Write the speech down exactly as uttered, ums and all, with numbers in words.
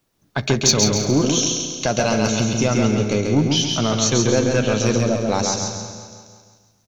Aquest segon curs quedaran definitivament decaiguts en el seu dret de reserva de plaça.